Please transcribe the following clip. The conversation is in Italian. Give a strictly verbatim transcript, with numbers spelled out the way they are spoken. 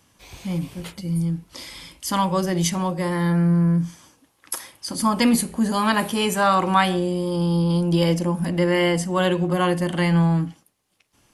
E infatti sono cose, diciamo che mm, so- sono temi su cui secondo me la Chiesa ormai è indietro e deve, se vuole recuperare terreno,